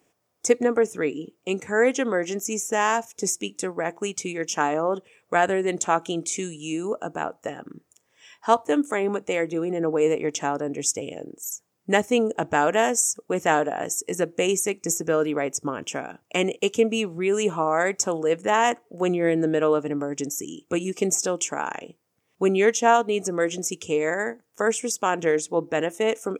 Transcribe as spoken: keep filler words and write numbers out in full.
Tip number three, encourage emergency staff to speak directly to your child rather than talking to you about them. Help them frame what they are doing in a way that your child understands. Nothing about us without us is a basic disability rights mantra, and it can be really hard to live that when you're in the middle of an emergency, but you can still try. When your child needs emergency care, first responders will benefit from